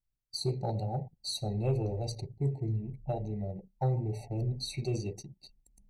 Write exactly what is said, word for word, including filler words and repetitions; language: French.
Cependant, son œuvre reste peu connue hors des mondes anglophones sud-asiatiques.